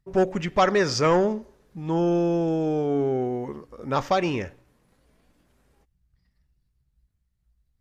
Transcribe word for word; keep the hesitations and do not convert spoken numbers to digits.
um pouco de parmesão no, na farinha.